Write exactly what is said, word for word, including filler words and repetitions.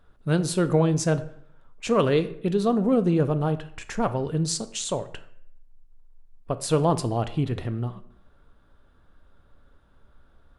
Then Sir Gawain said, Surely it is unworthy of a knight to travel in such sort. But Sir Launcelot heeded him not.